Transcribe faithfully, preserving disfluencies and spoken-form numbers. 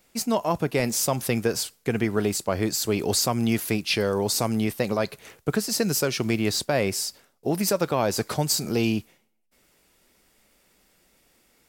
he's not up against something that's going to be released by Hootsuite or some new feature or some new thing. Like, because it's in the social media space, all these other guys are constantly